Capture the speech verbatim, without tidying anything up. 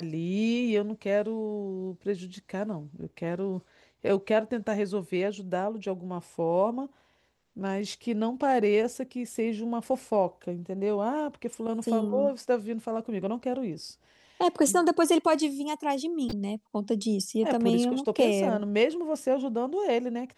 ali e eu não quero prejudicar, não. Eu quero, eu quero tentar resolver, ajudá-lo de alguma forma, mas que não pareça que seja uma fofoca, entendeu? Ah, porque fulano falou, Sim. você está vindo falar comigo. Eu não quero isso. É, porque senão depois ele pode vir atrás de mim, né? Por conta disso. E eu É por isso também que eu eu não estou quero. pensando, mesmo você ajudando ele, né? Que